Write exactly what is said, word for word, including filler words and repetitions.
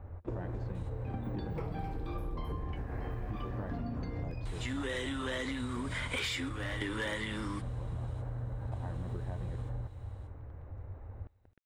practicing different people practicing different types of. I remember having a